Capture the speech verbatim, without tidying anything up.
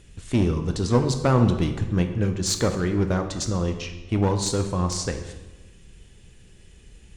feel that as long as Bounderby could make no discovery without his knowledge, he was so far safe.